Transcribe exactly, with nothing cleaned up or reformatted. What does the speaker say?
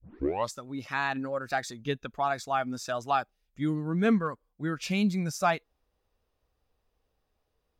that we had in order to actually get the products live and the sales live. If you remember, we were changing the site